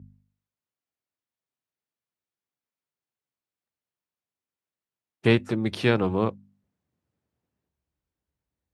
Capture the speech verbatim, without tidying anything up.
Caitlyn McKenna mu?